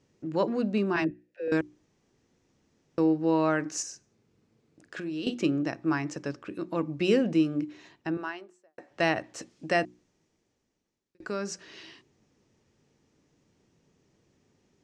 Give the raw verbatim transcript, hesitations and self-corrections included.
What would be my purpose towards creating that mindset that cre- or building a mindset that that because